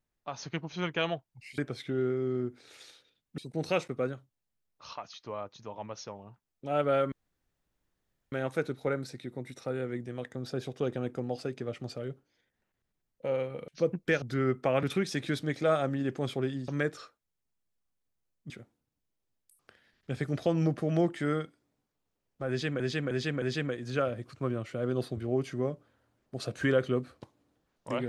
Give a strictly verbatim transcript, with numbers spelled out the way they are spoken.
Ah, secret professionnel carrément. Je sais parce que sous contrat, je peux pas dire. Ah, tu dois, tu dois ramasser en vrai. Ouais, bah, mais en fait, le problème, c'est que quand tu travailles avec des marques comme ça, et surtout avec un mec comme Marseille qui est vachement sérieux, euh, pas de perdre de par le truc, c'est que ce mec-là a mis les points sur les i. Mettre, tu vois. Il m'a fait comprendre mot pour mot que bah déjà, il m'a déjà, il m'a déjà, il m'a déjà, il m'a- déjà, écoute-moi bien, je suis arrivé dans son bureau, tu vois. Bon, ça puait la clope. Ouais.